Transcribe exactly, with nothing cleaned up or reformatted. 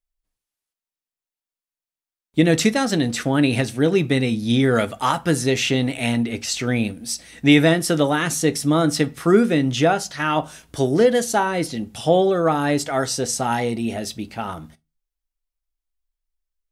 You know, two thousand twenty has really been a year of opposition and extremes. The events of the last six months have proven just how politicized and polarized our society has become.